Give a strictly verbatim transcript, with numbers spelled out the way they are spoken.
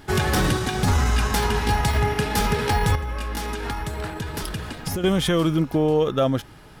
ستړي مشه اوریدونکو دا مش